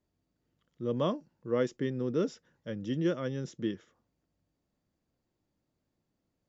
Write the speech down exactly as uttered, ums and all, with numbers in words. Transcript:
Lemang Rice Pin Noodles and Ginger Onions Beef